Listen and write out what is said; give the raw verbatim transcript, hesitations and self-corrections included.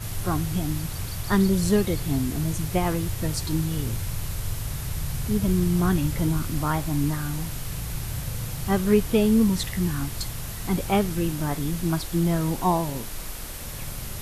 from him and deserted him in his very first need. Even money cannot buy them now. Everything must come out, and everybody must know all.